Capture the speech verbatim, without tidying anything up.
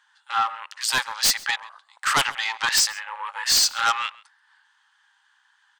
because um, they've obviously been incredibly invested in all of this. Um,